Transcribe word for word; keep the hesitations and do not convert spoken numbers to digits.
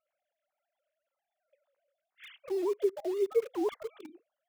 Что такое картошка фри?